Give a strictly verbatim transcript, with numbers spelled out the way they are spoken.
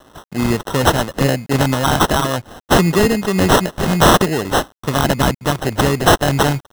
We, of course, have Ed in the last hour. Some great information and stories provided by Doctor Joe Dispenza.